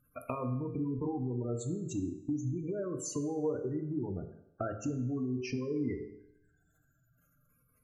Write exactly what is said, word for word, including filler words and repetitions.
о внутриутробном развитии избегают слова «ребенок», а тем более «человек».